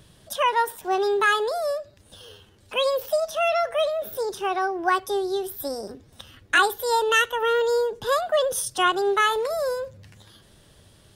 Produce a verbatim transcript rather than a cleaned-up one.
Turtle swimming by me. Green sea turtle, green sea turtle, what do you see? I see a macaroni penguin strutting by me.